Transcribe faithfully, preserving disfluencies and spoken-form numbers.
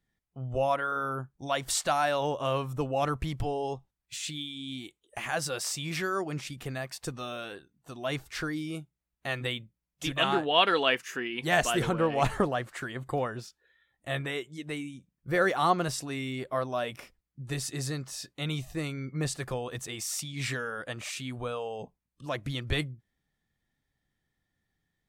water lifestyle of the water people. She has a seizure when she connects to the the life tree, and they do the not... underwater life tree. Yes, the, the underwater life tree, of course. And they they very ominously are like, this isn't anything mystical, it's a seizure, and she will like be in big